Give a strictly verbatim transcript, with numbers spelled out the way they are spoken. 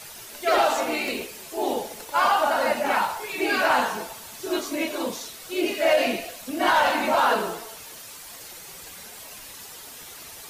Ποιος είναι που από τα παιδιά πηγάζουν στους θνητούς ήθελοι να επιβάλλουν.